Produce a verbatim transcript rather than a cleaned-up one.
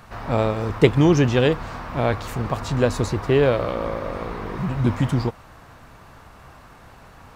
euh, techno, je dirais, euh, qui font partie de la société euh, depuis toujours.